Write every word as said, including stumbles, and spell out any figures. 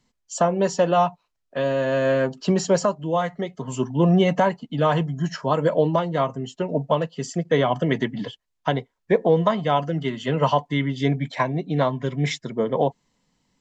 Sen mesela e, kimisi mesela dua etmekle huzur bulur. Niye der ki ilahi bir güç var ve ondan yardım istiyorum. O bana kesinlikle yardım edebilir. Hani ve ondan yardım geleceğini, rahatlayabileceğini bir kendini inandırmıştır böyle. O